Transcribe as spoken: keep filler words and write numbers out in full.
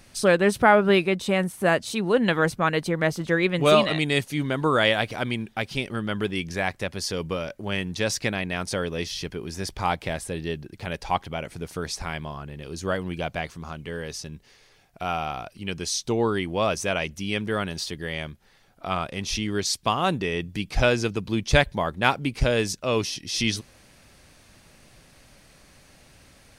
there's probably a good chance that she wouldn't have responded to your message or even well, seen it. Well, I mean, if you remember right, I, I mean, I can't remember the exact episode, but when Jessica and I announced our relationship, it was this podcast that I did, kind of talked about it for the first time on, and it was right when we got back from Honduras. And, uh, you know, the story was that I D M'd her on Instagram, uh, and she responded because of the blue check mark, not because, oh, sh- she's